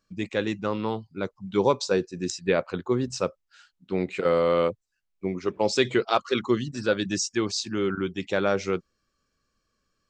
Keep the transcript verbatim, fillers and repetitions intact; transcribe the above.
décalé d'un an la Coupe d'Europe, ça a été décidé après le Covid, ça. Donc, euh, donc je pensais qu'après le Covid, ils avaient décidé aussi le, le décalage